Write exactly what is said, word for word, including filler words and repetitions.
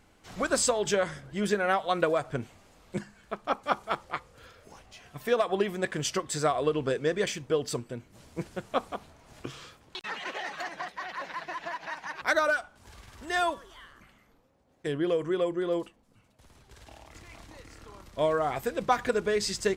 with a soldier using an Outlander weapon. I feel like we're leaving the constructors out a little bit. Maybe I should build something. I got it! No! Okay, reload, reload, reload. Alright, I think the back of the base is taken